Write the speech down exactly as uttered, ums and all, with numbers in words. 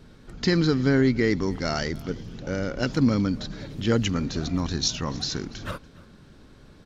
Tim's a very gable guy, but uh, at the moment, judgment is not his strong suit.